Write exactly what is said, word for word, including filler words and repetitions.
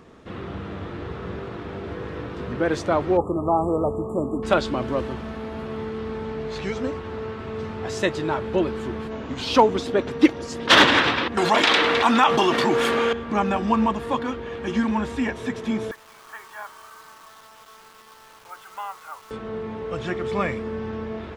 You better stop walking around here like you can't get touched, my brother. Excuse me? I said you're not bulletproof. You show respect to difference. You're right, I'm not bulletproof. But I'm that one motherfucker that you don't want to see at sixteen sixty Page Avenue. Or at your mom's house. Or Jacob's Lane.